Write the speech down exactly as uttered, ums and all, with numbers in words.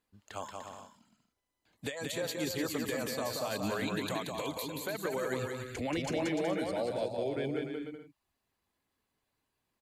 Tom. Dan Chesky is here from Dan Southside Marine to talk boats in February. twenty twenty-one is all about boating.